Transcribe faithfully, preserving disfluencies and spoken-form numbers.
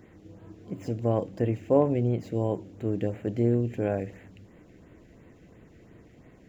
It's about thirty-four minutes' walk to Daffodil Drive.